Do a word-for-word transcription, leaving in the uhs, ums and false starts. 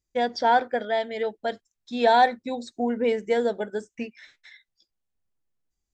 अत्याचार कर रहा है मेरे ऊपर कि यार क्यों स्कूल भेज दिया जबरदस्ती।